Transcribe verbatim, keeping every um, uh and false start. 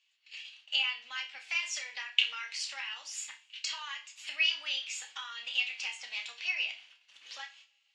And my professor, Doctor Mark Strauss, taught three weeks on the intertestamental period.